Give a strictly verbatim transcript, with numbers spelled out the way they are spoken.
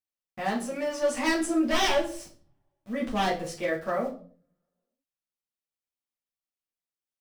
"Handsome is as handsome does," replied the Scarecrow.